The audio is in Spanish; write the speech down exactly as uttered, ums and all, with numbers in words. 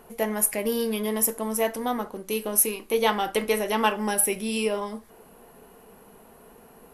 necesitan más cariño, yo no sé cómo sea tu mamá contigo, si te llama, te empieza a llamar más seguido.